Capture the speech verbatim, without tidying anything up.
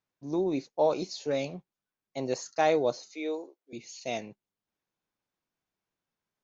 blew with all its strength, and the sky was filled with sand.